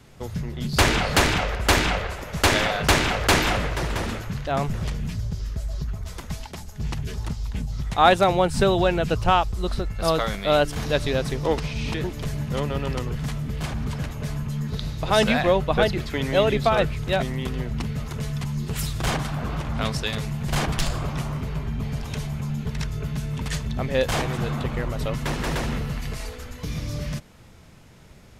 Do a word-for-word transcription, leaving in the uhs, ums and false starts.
From east. Yeah, yeah. Down. Eyes on one silhouette at the top. Looks like. That's oh, uh, that's that's you. That's you. Oh shit! No, no, no, no, no. Behind you, bro. Behind that's you. Between me L eighty-five. And you, yeah. Between me and you. I don't see him. I'm hit. I need to take care of myself.